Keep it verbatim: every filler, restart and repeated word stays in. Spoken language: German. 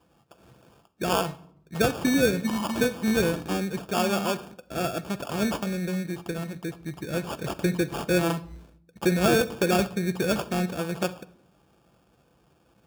Ja, dafür, dafür, ähm, ich glaube, als äh, etwas angefangen, wenn die Stellung hat, die zuerst, es klingt jetzt, äh, genau, vielleicht für die zuerst, aber ich habe